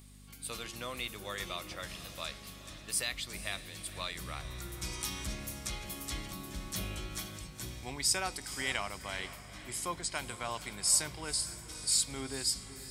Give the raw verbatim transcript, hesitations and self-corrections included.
so there's no need to worry about charging the bike. This actually happens while you ride. When we set out to create Autobike, we focused on developing the simplest, the smoothest,